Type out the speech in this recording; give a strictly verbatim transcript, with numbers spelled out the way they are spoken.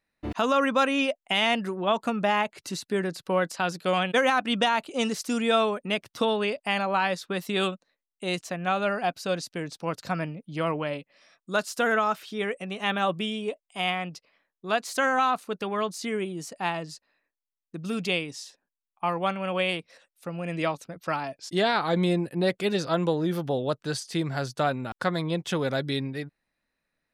Hello, everybody, and welcome back to Spirited Sports. How's it going? Very happy to be back in the studio. Nick, Tully, and Elias with you. It's another episode of Spirited Sports coming your way. Let's start it off here in the M L B, and let's start it off with the World Series as the Blue Jays are one win away from winning the ultimate prize. Yeah, I mean, Nick, it is unbelievable what this team has done coming into it. I mean, it,